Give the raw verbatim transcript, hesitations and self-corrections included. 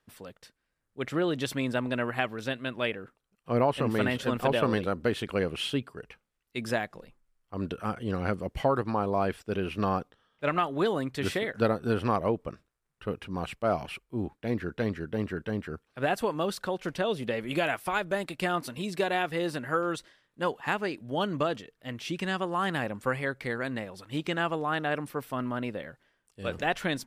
conflict, which really just means I'm going to have resentment later. Oh, it also means it also means I basically have a secret. Exactly. I'm, I, you know, I have a part of my life that is not that I'm not willing to this, share. That, I, that is not open to to my spouse. Ooh, danger, danger, danger, danger. That's what most culture tells you, David. You got to have five bank accounts, and he's got to have his and hers. No, have a one budget, and she can have a line item for hair care and nails, and he can have a line item for fun money there. Yeah. But that trans